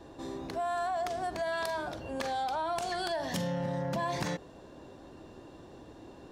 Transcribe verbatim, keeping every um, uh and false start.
blah, blah, blah.